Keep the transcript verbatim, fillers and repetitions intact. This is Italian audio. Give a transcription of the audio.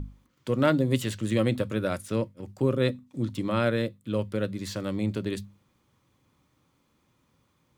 Tornando invece esclusivamente a Predazzo, occorre ultimare l'opera di risanamento delle